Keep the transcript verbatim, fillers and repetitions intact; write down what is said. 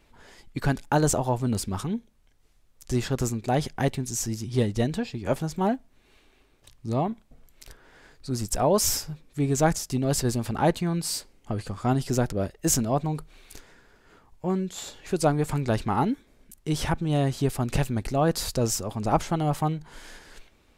Ihr könnt alles auch auf Windows machen. Die Schritte sind gleich. iTunes ist hier identisch. Ich öffne es mal. So. So sieht es aus. Wie gesagt, die neueste Version von iTunes. Habe ich auch gar nicht gesagt, aber ist in Ordnung. Und ich würde sagen, wir fangen gleich mal an. Ich habe mir hier von Kevin MacLeod, das ist auch unser Abspann davon,